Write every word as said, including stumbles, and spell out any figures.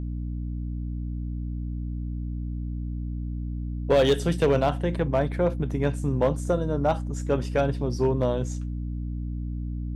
Boah, jetzt wo ich darüber nachdenke, Minecraft mit den ganzen Monstern in der Nacht ist, glaube ich, gar nicht mal so nice.